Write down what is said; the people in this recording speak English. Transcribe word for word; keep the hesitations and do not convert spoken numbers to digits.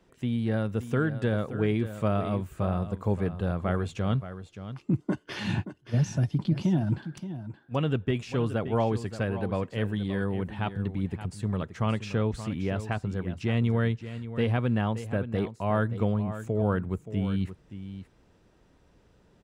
The uh, the third uh, wave uh, of uh, the COVID uh, virus, John. Yes, I think you can. You can. One of the big shows that we're always excited about every year would happen to be the Consumer Electronics Show. C E S happens every January. They have announced that they are going forward with the